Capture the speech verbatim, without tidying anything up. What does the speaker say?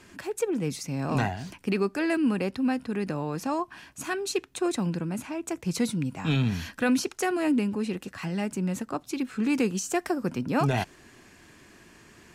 칼집을 내주세요. 네. 그리고 끓는 물에 토마토를 넣어서 삼십 초 정도로만 살짝 데쳐줍니다. 음. 그럼 십자 모양 된 곳이 이렇게 갈라지면서 껍질이 분리되기 시작하거든요. 네.